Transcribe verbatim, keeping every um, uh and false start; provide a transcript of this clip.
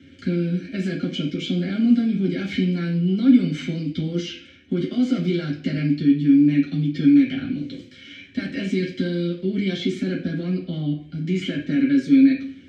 ezzel kapcsolatosan elmondani, hogy Afrinnál nagyon fontos, hogy az a világ teremtődjön meg, amit ő megálmodott. Tehát ezért óriási szerepe van a díszlettervezőnek